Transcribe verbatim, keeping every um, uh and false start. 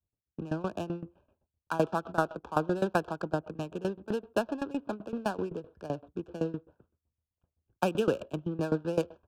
you know, and I talk about the positives, I talk about the negatives, but it's definitely something that we discuss because I do it, and he knows it.